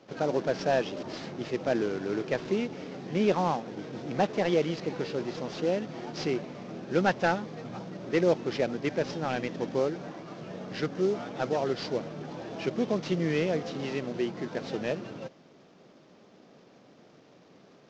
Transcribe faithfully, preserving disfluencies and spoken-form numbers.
Il ne fait pas le repassage, il ne fait pas le, le, le café, mais il rend, il matérialise quelque chose d'essentiel. C'est le matin, dès lors que j'ai à me déplacer dans la métropole, je peux avoir le choix. Je peux continuer à utiliser mon véhicule personnel,